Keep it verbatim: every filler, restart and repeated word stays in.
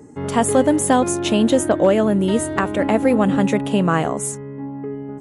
Tesla themselves changes the oil in these after every one hundred K miles.